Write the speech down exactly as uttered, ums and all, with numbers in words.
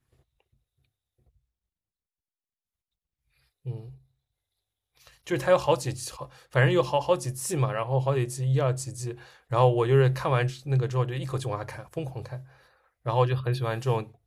嗯，就是它有好几好，反正有好好几季嘛，然后好几季，一二几季，然后我就是看完那个之后就一口气往下看，疯狂看，然后我就很喜欢这种